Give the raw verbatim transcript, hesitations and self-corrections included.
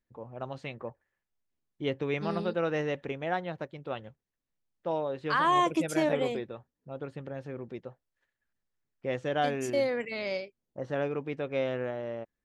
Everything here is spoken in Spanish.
cinco, éramos cinco. Y estuvimos Mm. nosotros desde primer año hasta quinto año. Todos, sí, o sea, Ah, nosotros qué siempre en ese chévere, grupito. Nosotros siempre en ese grupito. Que ese era qué el, chévere. ese era el grupito que